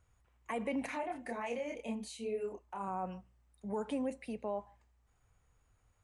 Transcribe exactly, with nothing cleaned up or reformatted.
I've been kind of guided into um, working with people